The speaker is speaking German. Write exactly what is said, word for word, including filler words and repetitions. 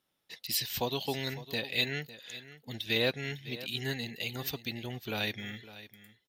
diese Forderungen der N und werden mit ihnen in enger Verbindung bleiben.